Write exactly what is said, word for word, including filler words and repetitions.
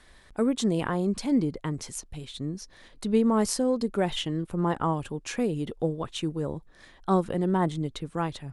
Originally I intended Anticipations to be my sole digression from my art or trade, or what you will, of an imaginative writer.